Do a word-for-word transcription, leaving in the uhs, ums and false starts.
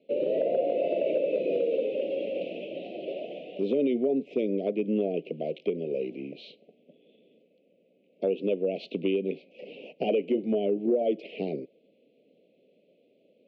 There's only one thing I didn't like about Dinner Ladies. I was never asked to be in it. I had to give my right hand.